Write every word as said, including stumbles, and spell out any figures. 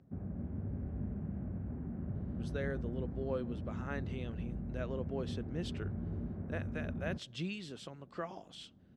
was there, the little boy was behind him. He, that little boy said, "Mister, that, that, that's Jesus on the cross."